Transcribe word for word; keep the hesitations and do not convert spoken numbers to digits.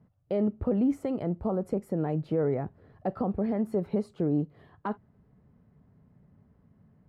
In Policing and Politics in Nigeria, A Comprehensive History,